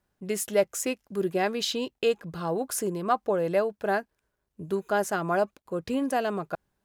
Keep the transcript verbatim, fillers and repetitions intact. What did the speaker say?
Dyslexic भुरग्याविशीं एक भावूक cinema पळयले उपरांत दुकां सांबाळप कठीण जालां म्हाका.